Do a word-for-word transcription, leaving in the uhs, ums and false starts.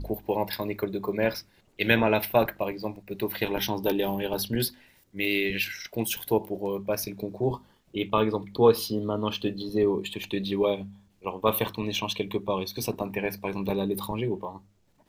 cours pour entrer en école de commerce. Et même à la fac, par exemple, on peut t'offrir la chance d'aller en Erasmus. Mais je je compte sur toi pour euh, passer le concours. Et par exemple, toi, si maintenant je te disais, oh, je te, je te dis, ouais, genre va faire ton échange quelque part, est-ce que ça t'intéresse par exemple d'aller à l'étranger ou pas?